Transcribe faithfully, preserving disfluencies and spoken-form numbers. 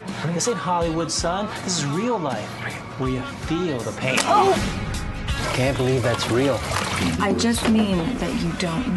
I mean, this ain't Hollywood, son. This is real life, where you feel the pain. Oh! Can't believe that's real. I just mean that you don't